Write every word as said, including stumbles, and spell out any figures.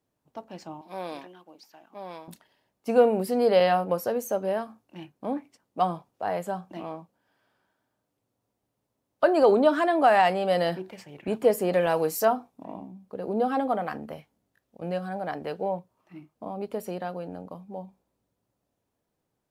답답해서 응. 일을 하고 있어요. 응. 지금 무슨 일이에요? 뭐 서비스업이에요? 네. 응? 어, 바에서? 네. 어. 언니가 운영하는 거야? 아니면은 밑에서 일을, 밑에서 일을 하고 있어? 어, 그래. 운영하는 거는 안 돼. 운영하는 건 안 되고 네. 어, 밑에서 일하고 있는 거 뭐